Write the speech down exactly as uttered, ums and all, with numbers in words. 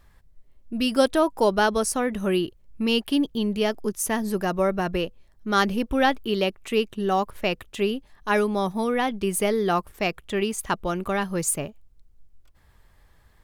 বিগত কবা বছৰ ধৰি মেক ইন ইণ্ডিয়াক উৎসাহ যোগাবৰ বাবে মাধেপুৰাত ইলেক্ট্ৰিক লক ফেক্টৰী আৰু মঢ়ৌৰাত ডিজেল লক ফেক্টৰী স্থাপন কৰা হৈছে।